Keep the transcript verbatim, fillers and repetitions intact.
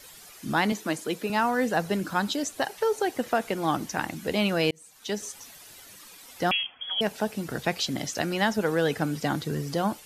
minus my sleeping hours, I've been conscious. That feels like a fucking long time. But anyways, just don't be a fucking perfectionist. I mean, that's what it really comes down to, is don't